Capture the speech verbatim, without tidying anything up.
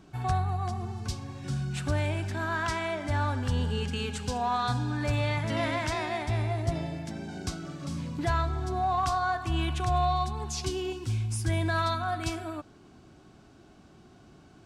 吹开了你的窗帘，让我的钟情随那流。